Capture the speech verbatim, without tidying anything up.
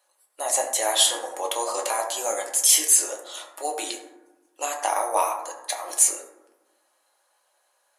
奈赞加是蒙博多和他第二任妻子波比拉达瓦的长子。